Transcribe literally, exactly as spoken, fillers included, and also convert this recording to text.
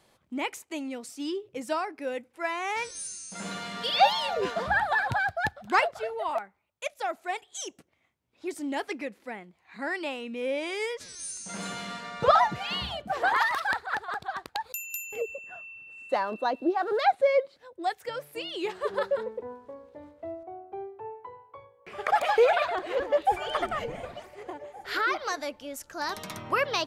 Next thing you'll see is our good friend... Eep! Right you are. It's our friend Eep. Here's another good friend. Her name is... Bo Peep! Sounds like we have a message. Let's go see. Hi, Mother Goose Club. We're making